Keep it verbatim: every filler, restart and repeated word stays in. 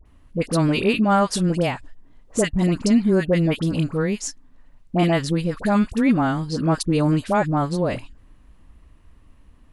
"It's only eight miles from the Gap," said Pennington, who had been making inquiries, "and as we have come three miles, it must be only five miles away."